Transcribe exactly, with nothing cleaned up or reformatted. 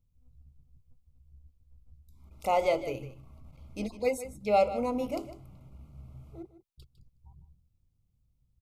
Cállate. ¿Y no puedes llevar una amiga?